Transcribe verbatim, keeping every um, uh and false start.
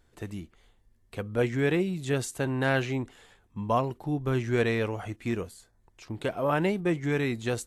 تدی کە بە ژێرەی جەستە ناژین باڵکو بە ژێرەی ڕۆحی پیرۆز، چونکە ئەوانەی بە ژێرەی جەست